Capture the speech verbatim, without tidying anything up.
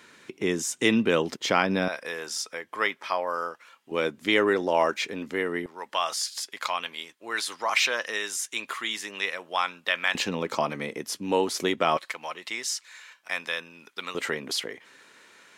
is inbuilt. China is a great power with very large and very robust economy, whereas Russia is increasingly a one-dimensional economy. It's mostly about commodities and then the military industry.